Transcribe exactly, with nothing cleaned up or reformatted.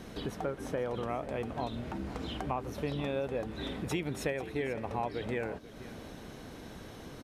This boat sailed around in, on Martha's Vineyard, and it's even sailed here in the harbour here.